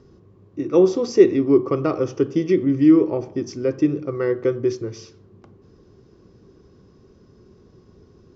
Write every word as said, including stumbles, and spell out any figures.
it also said it would conduct a strategic review of its Latin American business